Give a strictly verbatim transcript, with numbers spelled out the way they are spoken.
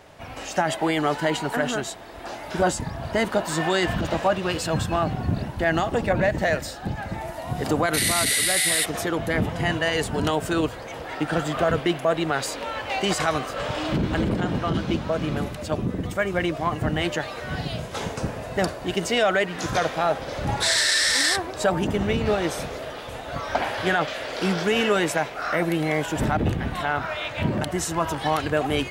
Stash buoyant rotational fresheners. Uh-huh. Because they've got to survive because their body weight is so small. They're not like your red tails. If the weather's bad, a red tail can sit up there for ten days with no food because he's got a big body mass. These haven't. And you can't put on a big body amount. So it's very, very important for nature. Now, you can see already we've got a pal. So he can realise, you know, he realised that everything here is just happy and calm. And this is what's important about me.